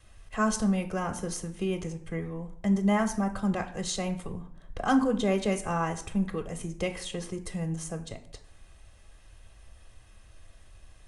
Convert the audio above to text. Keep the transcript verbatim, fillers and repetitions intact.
cast on me a glance of severe disapproval, and denounced my conduct as shameful, but Uncle J J's eyes twinkled as he dexterously turned the subject.